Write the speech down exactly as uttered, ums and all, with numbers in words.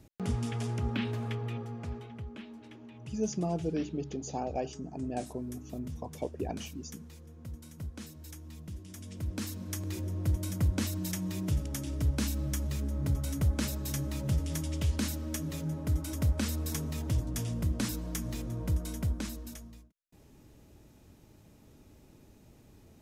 Dieses Mal würde ich mich den zahlreichen Anmerkungen von Frau Kauppi anschließen.